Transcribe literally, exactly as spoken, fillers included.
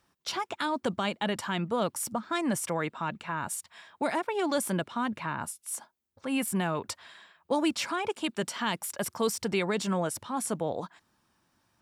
Check out the Bite at a Time Books Behind the Story podcast, wherever you listen to podcasts. Please note, while we try to keep the text as close to the original as possible,